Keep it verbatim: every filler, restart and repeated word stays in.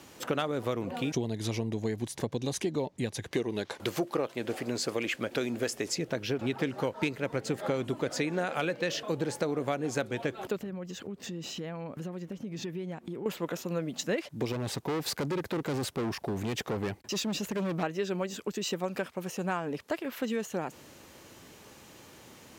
Doskonałe warunki. Członek zarządu województwa podlaskiego Jacek Piorunek. Dwukrotnie dofinansowaliśmy tę inwestycję, także nie tylko piękna placówka edukacyjna, ale też odrestaurowany zabytek. Tutaj młodzież uczy się w zawodzie technik żywienia i usług gastronomicznych. Bożena Sokołowska, dyrektorka zespołu szkół w Niedźkowie. Cieszymy się z tego najbardziej, że młodzież uczy się w warunkach profesjonalnych, tak jak wchodzi w restaurację.